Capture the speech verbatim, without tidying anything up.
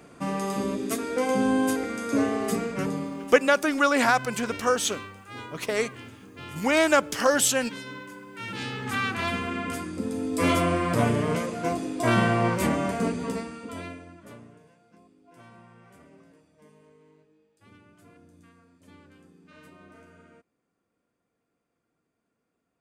But nothing really happened to the person, okay? When a person